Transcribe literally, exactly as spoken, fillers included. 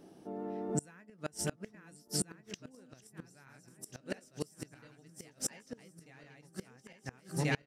Sage, was du willst, sage, was du sagst. Das wusste wiederum der alte Demokrat.